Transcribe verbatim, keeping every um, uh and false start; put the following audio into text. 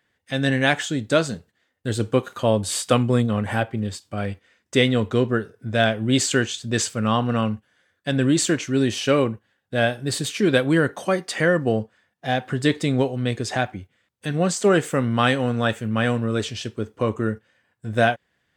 and then it actually doesn't. There's a book called Stumbling on Happiness by Daniel Gilbert that researched this phenomenon. And the research really showed that this is true, that we are quite terrible at predicting what will make us happy. And one story from my own life and my own relationship with poker that